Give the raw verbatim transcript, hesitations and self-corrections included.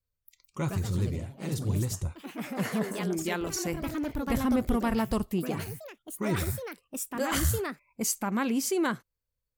Gracias, Olivia. Eres muy lista. Ya lo sé. Ya lo sé. Déjame probar, Déjame la, probar la tortilla. Está malísima. Está malísima. Está malísima.